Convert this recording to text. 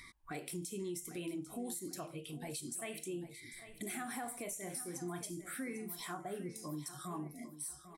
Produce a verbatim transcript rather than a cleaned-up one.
It continues to be an important topic in patient safety and how healthcare services might improve how they respond to harm events.